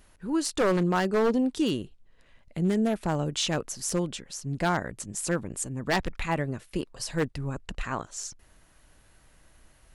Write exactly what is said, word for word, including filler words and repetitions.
Who has stolen my golden key?" And then there followed shouts of soldiers and guards and servants, and the rapid pattering of feet was heard throughout the palace.